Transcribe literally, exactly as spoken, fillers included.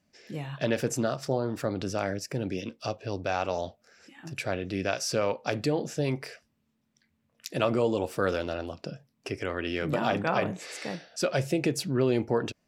Yeah. And if it's not flowing from a desire, it's going to be an uphill battle yeah. to try to do that. So I don't think, and I'll go a little further and then I'd love to kick it over to you. But no, I, go. I, it's good. So I think it's really important